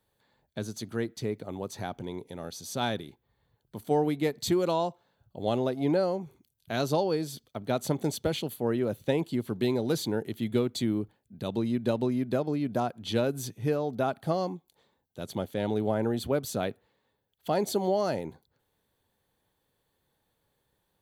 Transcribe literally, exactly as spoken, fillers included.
as it's a great take on what's happening in our society. Before we get to it all, I want to let you know, as always, I've got something special for you, a thank you for being a listener. If you go to w w w dot juds hill dot com, that's my family winery's website, find some wine.